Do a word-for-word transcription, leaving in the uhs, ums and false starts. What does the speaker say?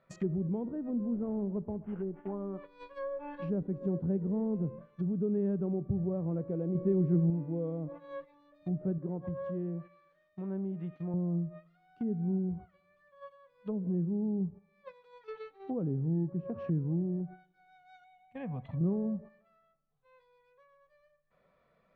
Ce que vous demanderez, vous ne vous en repentirez point. J'ai affection très grande de vous donner dans mon pouvoir en la calamité où je vous vois. Vous me faites grand pitié. Mon ami, dites-moi, qui êtes-vous? D'où venez-vous? Où allez-vous? Que cherchez-vous? Quel est votre nom?